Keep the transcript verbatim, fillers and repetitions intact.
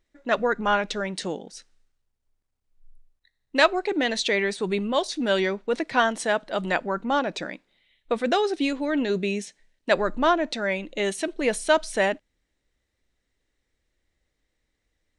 Network monitoring tools. Network administrators will be most familiar with the concept of network monitoring, but for those of you who are newbies, network monitoring is simply a subset